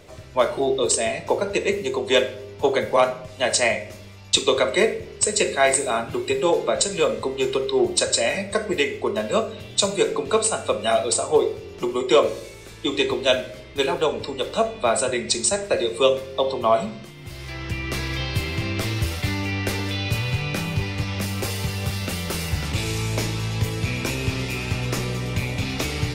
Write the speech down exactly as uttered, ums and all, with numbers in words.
Ngoài khu ở Xé có các tiện ích như công viên, hồ cảnh quan, nhà trẻ. Chúng tôi cam kết sẽ triển khai dự án đúng tiến độ và chất lượng cũng như tuân thủ chặt chẽ các quy định của nhà nước trong việc cung cấp sản phẩm nhà ở xã hội đúng đối tượng, ưu tiên công nhân, người lao động thu nhập thấp và gia đình chính sách tại địa phương, ông Thông nói.